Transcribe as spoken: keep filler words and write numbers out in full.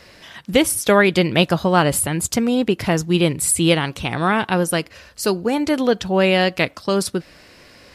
This story didn't make a whole lot of sense to me because we didn't see it on camera. I was like, so when did LaToya get close with